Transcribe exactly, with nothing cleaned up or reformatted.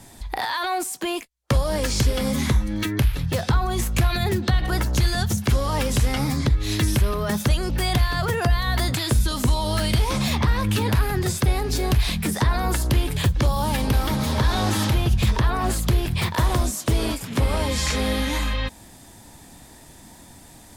I don't speak boy shit. You're always coming back, but your love's poison. So I think that I would rather just avoid it. I can't understand you, cause I don't speak boy, no. I don't speak, I don't speak, I don't speak boy shit.